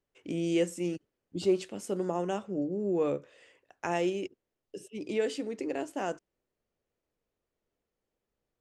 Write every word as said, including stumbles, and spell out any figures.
E, assim, gente passando mal na rua. Aí, assim, e eu achei muito engraçado.